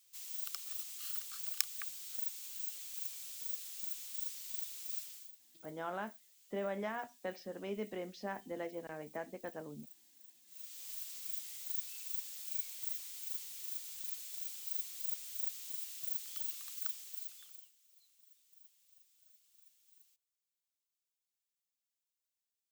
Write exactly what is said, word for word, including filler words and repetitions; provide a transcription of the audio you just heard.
Espanyola, treballà pel Servei de Premsa de la Generalitat de Catalunya.